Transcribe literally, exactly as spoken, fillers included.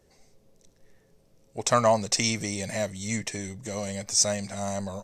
we'll turn on the T V and have YouTube going at the same time, or